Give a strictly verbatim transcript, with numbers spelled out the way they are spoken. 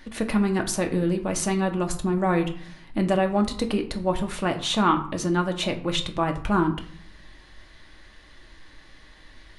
for coming up so early by saying I'd lost my road and that I wanted to get to Wattle Flat sharp as another chap wished to buy the plant.